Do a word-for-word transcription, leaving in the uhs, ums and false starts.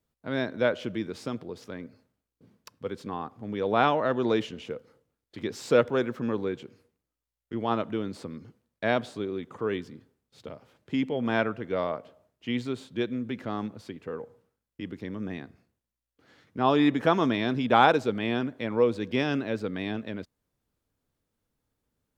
I mean, that should be the simplest thing, but it's not. When we allow our relationship to get separated from religion, we wind up doing some absolutely crazy stuff. People matter to God. Jesus didn't become a sea turtle. He became a man. Not only did he become a man, he died as a man and rose again as a man and